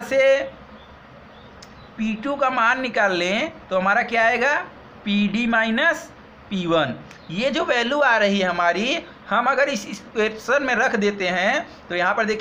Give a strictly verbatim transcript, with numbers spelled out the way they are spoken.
से P to का मान निकाल लें तो हमारा क्या आएगा, P D minus P one. ये जो वैल्यू आ रही है हमारी, हम अगर इस इक्वेशन में रख देते हैं तो यहाँ पर देखिए